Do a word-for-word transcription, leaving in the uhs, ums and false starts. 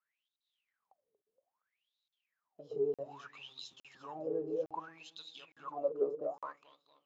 Я ненавижу коммунистов, я ненавижу коммунистов, я плюю на красный флаг.